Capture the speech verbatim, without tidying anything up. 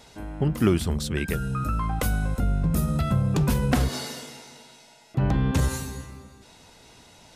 und Lösungswege.